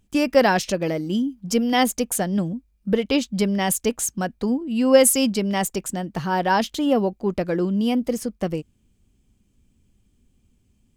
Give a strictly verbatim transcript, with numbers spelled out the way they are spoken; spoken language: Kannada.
ಪ್ರತ್ಯೇಕ ರಾಷ್ಟ್ರಗಳಲ್ಲಿ ಜಿಮ್ನಾಸ್ಟಿಕ್ಸ್ ಅನ್ನು ಬ್ರಿಟಿಷ್ ಜಿಮ್ನಾಸ್ಟಿಕ್ಸ್ ಮತ್ತು ಯುಎಸ್ಎ ಜಿಮ್ನಾಸ್ಟಿಕ್ಸ್‌ನಂತಹ ರಾಷ್ಟ್ರೀಯ ಒಕ್ಕೂಟಗಳು ನಿಯಂತ್ರಿಸುತ್ತವೆ.